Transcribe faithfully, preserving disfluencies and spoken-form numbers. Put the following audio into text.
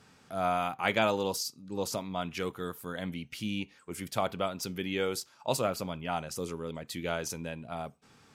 Uh, I got a little little something on Joker for M V P, which we've talked about in some videos. Also have some on Giannis. Those are really my two guys. And then uh,